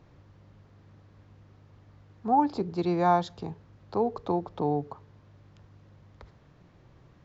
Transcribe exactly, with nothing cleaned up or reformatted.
мультик деревяшки тук тук тук